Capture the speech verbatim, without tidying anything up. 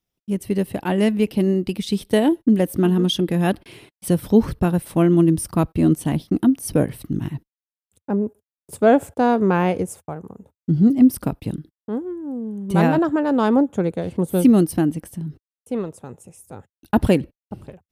jetzt wieder für alle, wir kennen die Geschichte, im letzten Mal haben wir schon gehört, dieser fruchtbare Vollmond im Skorpionzeichen am zwölften Mai. Am zwölften Mai ist Vollmond. Mhm, im Skorpion. Mhm. Wann war nochmal der Neumond? Entschuldige, ich muss... siebenundzwanzigsten siebenundzwanzigsten April. April.